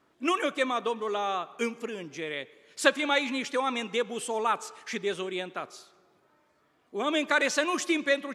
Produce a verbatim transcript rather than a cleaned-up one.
Nu ne-a chemat Domnul la înfrângere, să fim aici niște oameni debusolați și dezorientați. Oameni care să nu știm pentru